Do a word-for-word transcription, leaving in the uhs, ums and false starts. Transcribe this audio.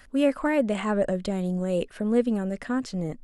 We acquired the habit of dining late from living on the continent,